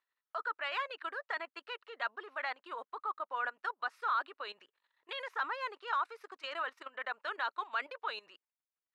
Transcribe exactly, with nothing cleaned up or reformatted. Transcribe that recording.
ఒక ప్రయాణికుడు తన టికెట్కి డబ్బులివ్వడానికి ఒప్పుకోకపోవడంతో బస్సు ఆగిపోయింది. నేను సమయానికి ఆఫీసుకు చేరవలసి ఉండటంతో నాకు మండిపోయింది.